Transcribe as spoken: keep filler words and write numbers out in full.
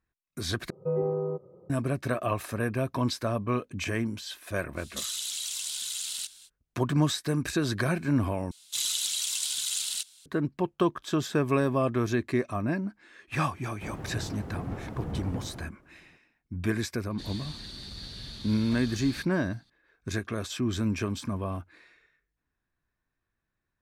Zeptal na bratra Alfreda konstábl James Fairweather. Pod mostem přes Gardenhall. Ten potok, co se vlévá do řeky Annen? Jo, jo, jo, přesně tam, pod tím mostem. Byli jste tam oba? Nejdřív ne, řekla Susan Johnsonová.